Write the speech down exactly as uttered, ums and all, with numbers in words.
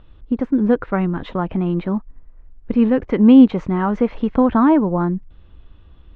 He doesn't look very much like an angel, but he looked at me just now as if he thought I were one.